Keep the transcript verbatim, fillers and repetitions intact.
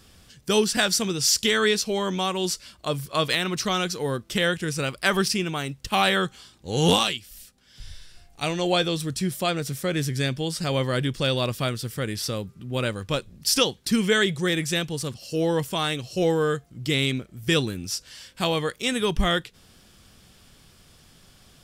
Those have some of the scariest horror models of, of animatronics or characters that I've ever seen in my entire life. I don't know why those were two Five Nights at Freddy's examples. However, I do play a lot of Five Nights at Freddy's, so whatever. But still, two very great examples of horrifying horror game villains. However, Indigo Park